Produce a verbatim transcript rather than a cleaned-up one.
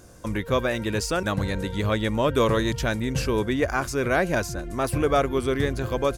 آمریکا و انگلستان نمایندگی‌های ما دارای چندین شعبه اخذ رأی هستند. مسئول برگزاری انتخابات